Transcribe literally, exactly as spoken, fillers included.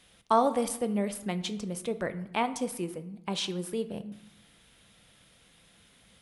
All this the nurse mentioned to Mister Burton and to Susan as she was leaving.